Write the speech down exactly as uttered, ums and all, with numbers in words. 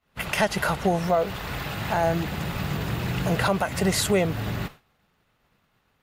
catch a couple of roe um, and come back to this swim.